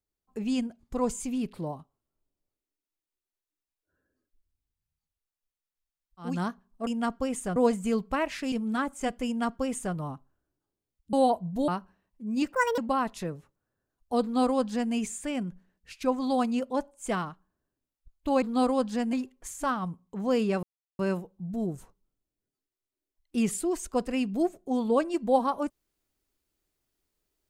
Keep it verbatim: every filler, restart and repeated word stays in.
Він про світло. Анна написано, розділ перший, сімнадцятий написано: «Бо Бога ніколи не бачив, однороджений син, що в лоні Отця, той однороджений сам виявив був». Ісус, котрий був у лоні Бога Отця.